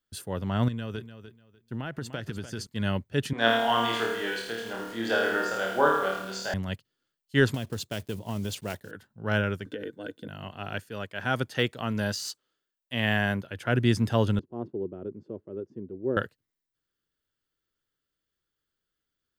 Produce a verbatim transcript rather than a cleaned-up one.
for them. I only know that, know that, know that through my perspective, my perspective, it's just, you know, pitching them on these reviews, pitching the reviews editors that I've worked with, and just saying, like, here's my perspective on this record right out of the gate. Like, you know, I feel like I have a take on this, and I try to be as intelligent as possible about it, and so far that seemed to work.